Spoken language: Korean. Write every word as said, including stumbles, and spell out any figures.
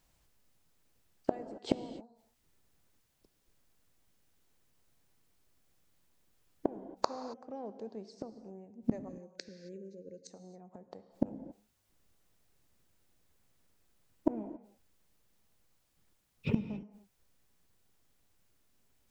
사이즈 키워서. 응, 그런, 그런 옷들도 있어. 응, 내가 이렇게 입어서 그렇지, 언니랑 갈 때. 응. 응.